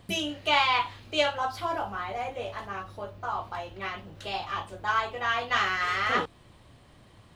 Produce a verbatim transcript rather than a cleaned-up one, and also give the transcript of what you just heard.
จริงแกเตรียมรับช่อดอกไม้ได้เลยอนาคตต่อไปงานของแกอาจจะได้ก็ได้นะ